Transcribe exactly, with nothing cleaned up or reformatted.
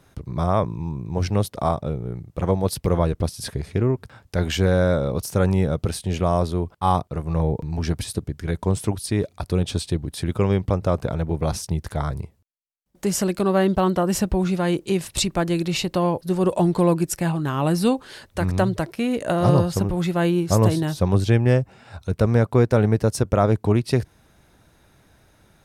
má možnost a pravomoc provádět plastický chirurg, takže odstraní prsní žlázu a rovnou může přistoupit k rekonstrukci, a to nejčastěji buď silikonové implantáty, anebo vlastní tkání. Ty silikonové implantáty se používají i v případě, když je to z důvodu onkologického nálezu, tak mm. tam taky uh, ano, se sam, používají ano, stejné. Samozřejmě, ale tam jako je ta limitace právě kolik těch